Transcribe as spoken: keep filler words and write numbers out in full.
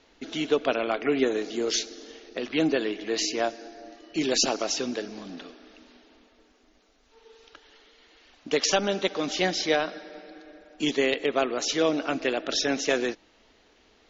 permitido para la gloria de Dios, el bien de la Iglesia y la salvación del mundo. De examen de conciencia y de evaluación ante la presencia de